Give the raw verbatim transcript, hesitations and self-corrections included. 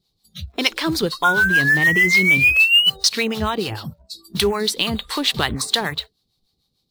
And it comes with all of the amenities you need. Streaming audio, doors and push-button start,